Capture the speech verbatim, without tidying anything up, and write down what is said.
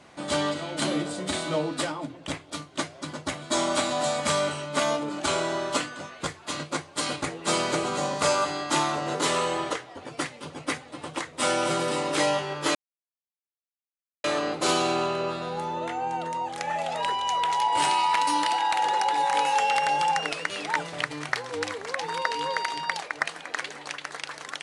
No way to slow down.